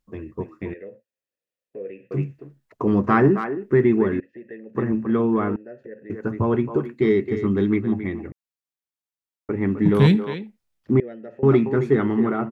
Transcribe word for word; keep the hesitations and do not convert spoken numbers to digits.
tengo género favorito como tal, pero igual, por ejemplo, bandas y artistas favoritos que, que son del mismo género. Por Ok. ejemplo, mi banda favorita se llama Morat,